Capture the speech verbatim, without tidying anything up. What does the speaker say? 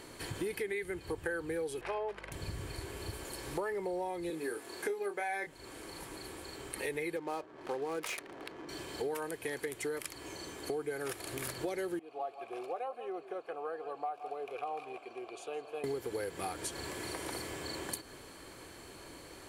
You can even prepare meals at home, bring them along in your cooler bag, and eat them up for lunch or on a camping trip for dinner, whatever you'd like to do. Whatever you would cook in a regular microwave at home, you can do the same thing with the Wave Box.